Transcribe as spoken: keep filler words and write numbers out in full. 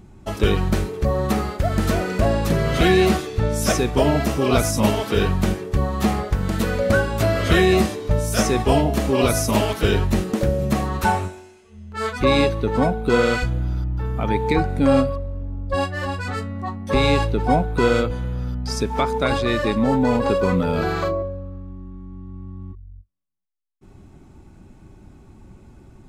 Rire, c'est bon pour la santé. Rire, c'est bon pour la santé. Rire de bon cœur avec quelqu'un. Rire de bon cœur, c'est partager des moments de bonheur.